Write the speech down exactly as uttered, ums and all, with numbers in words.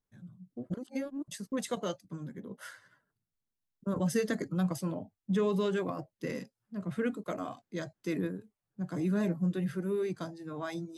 あの、お温泉もすごい近くだったと思うんだけど、うん、忘れたけど、なんかその醸造所があって、なんか古くからやってる、なんかいわゆるほんとに古い感じのワイン